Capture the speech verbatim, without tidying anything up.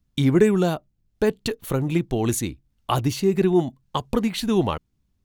ഇവിടെയുള്ള pet friendly policy അതിശയകരവും അപ്രതീക്ഷിതവുമാണ്.